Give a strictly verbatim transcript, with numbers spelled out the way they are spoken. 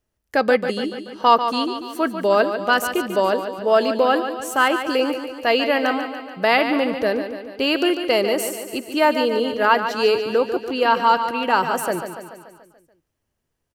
Kabaddi, hockey, football, basketball, volleyball, साइक्लिंग्, तैरणं, badminton, table tennis इत्यादीनि राज्ये लोकप्रियाः क्रीडाः सन्ति।